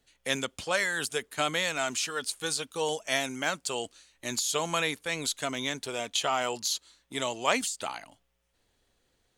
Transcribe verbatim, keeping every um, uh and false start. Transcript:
And the players that come in, I'm sure it's physical and mental and so many things coming into that child's, you know, lifestyle.